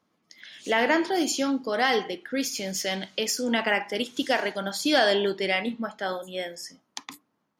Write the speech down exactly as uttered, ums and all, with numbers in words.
La gran tradición coral de Christensen es una característica reconocida del luteranismo estadounidense.